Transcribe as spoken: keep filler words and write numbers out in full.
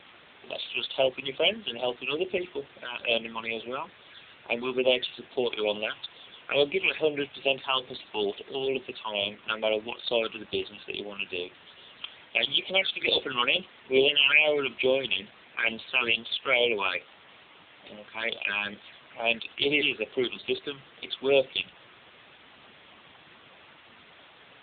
That's just helping your friends and helping other people, uh, earning money as well. And we'll be there to support you on that. And we'll give you one hundred percent help and support all of the time, no matter what side of the business that you want to do. And you can actually get up and running within an hour of joining and selling straight away. Okay, and, and it is a proven system. It's working.